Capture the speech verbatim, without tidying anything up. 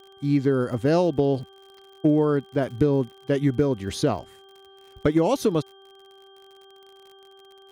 either available or that build that you build yourself. But you also must